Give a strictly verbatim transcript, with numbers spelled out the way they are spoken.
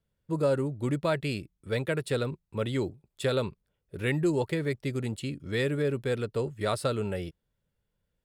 బాపుగారు గుడిపాటి వెంకటచలం మరియు చలం రెండూ ఒకే వ్యక్తి గురించి వేర్వేరు పేర్లతో వ్యాసాలున్నాయి.